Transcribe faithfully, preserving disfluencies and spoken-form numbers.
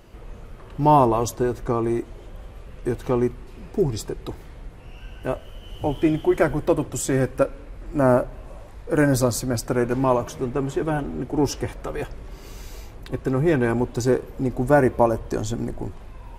maalausta, jotka oli, jotka oli puhdistettu. Ja oltiin niin kuin ikään kuin totuttu siihen, että nämä renesanssimestareiden maalaukset on tämmöisiä vähän niin kuin ruskehtavia. Että ne on hienoja, mutta se niin kuin väripaletti on se niin kuin